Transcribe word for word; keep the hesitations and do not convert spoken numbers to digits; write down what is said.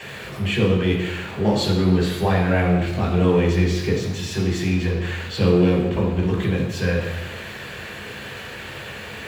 I'm sure there'll be lots of rumours flying around, like there always is, gets into silly season, so uh, we'll probably be looking at uh,